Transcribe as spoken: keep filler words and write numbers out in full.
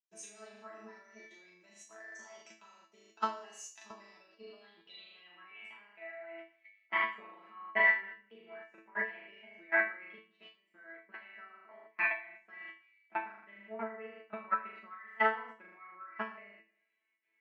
It's a really important market doing this work, like all, the, all of us helping other people and getting the awareness out there. Like that's what will help them be more supported because we are breaking chains. We're letting go of old patterns. Like the, the more we award it to ourselves, the more we're helping